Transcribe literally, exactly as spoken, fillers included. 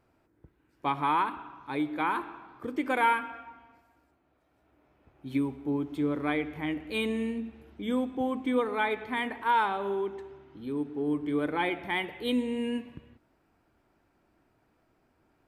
पहा, ऐका, कृती करा. You put your right hand in, you put your right hand out, you put your right hand in.